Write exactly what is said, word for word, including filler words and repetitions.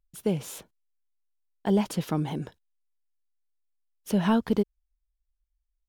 What's this? A letter from him. So how could it...